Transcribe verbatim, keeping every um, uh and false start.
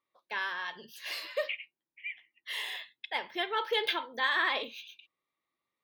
การแต่เพื่อนว่าเพื่อนทำได้